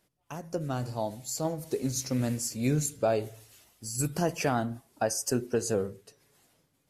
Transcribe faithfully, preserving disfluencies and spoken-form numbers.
At the Madhom, some of the instruments used by Zhuge Chan are still preserved.